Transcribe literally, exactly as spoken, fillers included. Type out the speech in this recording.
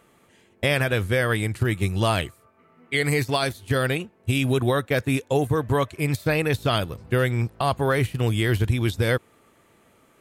and had a very intriguing life. In his life's journey, he would work at the Overbrook Insane Asylum during operational years that he was there.